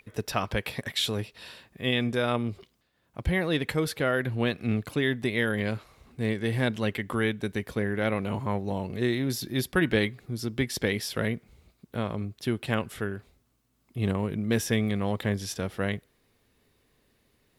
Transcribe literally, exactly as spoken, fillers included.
the topic, actually. And um, apparently the Coast Guard went and cleared the area. They they had like a grid that they cleared. I don't know how long. It, it was it was pretty big. It was a big space, right? Um, to account for, you know, missing and all kinds of stuff, right?